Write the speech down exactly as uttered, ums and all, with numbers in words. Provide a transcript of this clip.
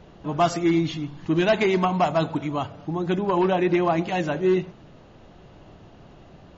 ba su iya yin shi to me za ka yi ma ba ba kuɗi ba kuma ka duba wurare da yawa an ƙi a zaɓe